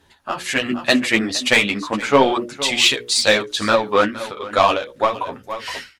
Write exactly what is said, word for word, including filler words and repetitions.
After entering Australian control, the two ships sailed to Melbourne for a gala welcome.